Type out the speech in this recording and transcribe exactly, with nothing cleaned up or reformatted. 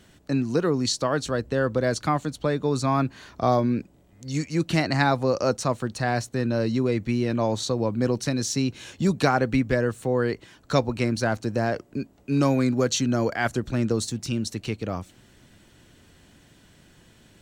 and literally starts right there. But as conference play goes on, um, You you can't have a, a tougher task than uh, U A B and also uh, Middle Tennessee. You got to be better for it a couple games after that, n- knowing what you know after playing those two teams to kick it off.